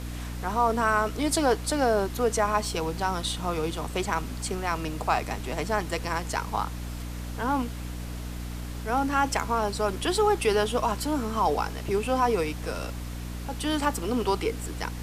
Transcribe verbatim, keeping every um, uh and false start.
然后他因为这个这个作家他写文章的时候有一种非常清亮明快的感觉，很像你在跟他讲话，然后然后他讲话的时候你就是会觉得说哇真的很好玩的。比如说他有一个他就是他怎么那么多点子这样，